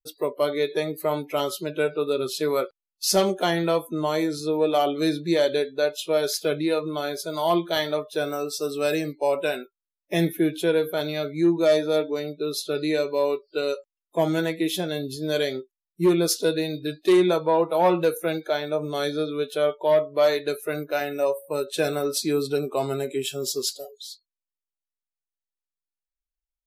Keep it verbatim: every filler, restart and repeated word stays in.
propagating from transmitter to the receiver, some kind of noise will always be added. That's why study of noise and all kind of channels is very important. In future, if any of you guys are going to study about uh, communication engineering, you will study in detail about all different kind of noises which are caught by different kind of uh, channels used in communication systems.